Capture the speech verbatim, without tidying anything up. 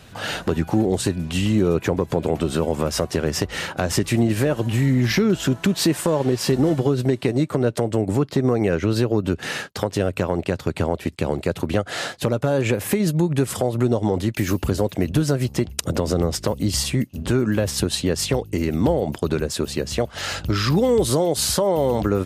Bah, du coup, on s'est dit, euh, tiens, bah, pendant deux heures, on va s'intéresser à cet univers du jeu sous toutes ses formes et ses nombreuses mécaniques. On attend donc vos témoignages au zéro deux trente et un quarante-quatre quarante-huit quarante-quatre ou bien sur la page Facebook de France Bleu Normandie. Puis je vous présente mes deux invités dans un instant, issus de l'association et membres de l'association Jouons Ensemble.